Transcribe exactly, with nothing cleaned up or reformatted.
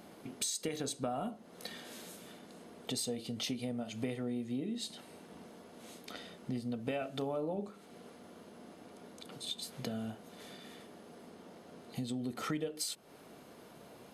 status bar, just so you can check how much battery you've used. There's an about dialogue. It's just uh, has all the credits